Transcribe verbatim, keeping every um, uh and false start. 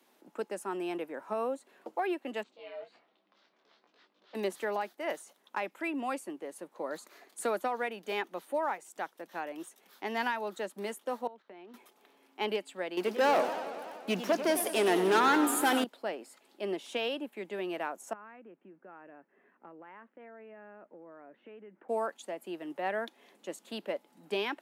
put this on the end of your hose, or you can just use a mister like this. I pre-moistened this, of course, so it's already damp before I stuck the cuttings, and then I will just mist the whole thing, and it's ready to go. You'd put this in a non-sunny place, in the shade if you're doing it outside. If you've got a, a lath area or a shaded porch, that's even better. Just keep it damp